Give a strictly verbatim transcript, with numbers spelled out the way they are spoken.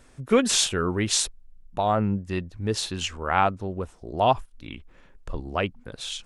"Good sir," responded Missus Rattle with lofty politeness,